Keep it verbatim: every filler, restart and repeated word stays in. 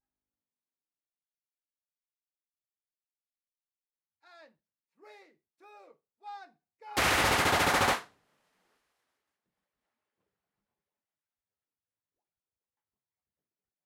And three, two, one, go!